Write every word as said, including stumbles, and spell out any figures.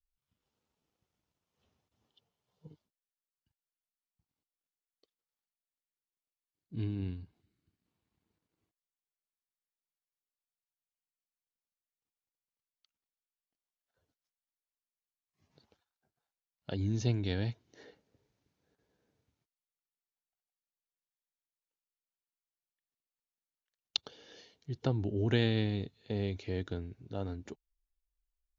음, 아, 인생 계획? 일단 뭐 올해의 계획은 나는 좀